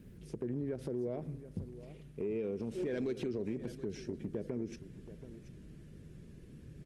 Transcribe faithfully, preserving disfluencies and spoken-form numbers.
Ça s'appelle Universal War. Et euh, j'en suis à la moitié aujourd'hui parce que je suis occupé à plein d'autres choses.